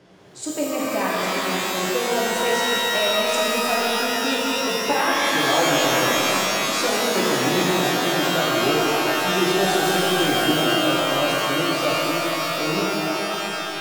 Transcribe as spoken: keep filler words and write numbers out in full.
Supermercado, então vocês é, não sabem o prato. Isso é muito comum,